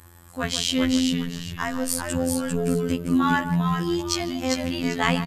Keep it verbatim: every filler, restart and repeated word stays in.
Question. I was told to tick mark each and every like